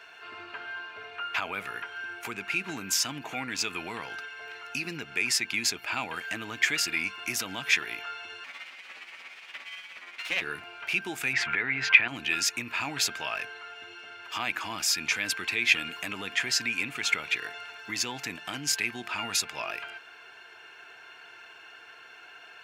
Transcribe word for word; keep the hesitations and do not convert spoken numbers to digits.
However, for the people in some corners of the world, even the basic use of power and electricity is a luxury. Here, people face various challenges in power supply. High costs in transportation and electricity infrastructure result in unstable power supply.